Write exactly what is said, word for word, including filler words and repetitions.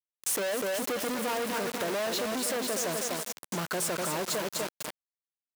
sir कितें तरी वायट घडटलें अशें दिसत आसा म्हाका सकाळच्या